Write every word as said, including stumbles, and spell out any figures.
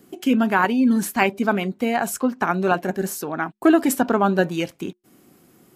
che magari non stai attivamente ascoltando l'altra persona, quello che sta provando a dirti.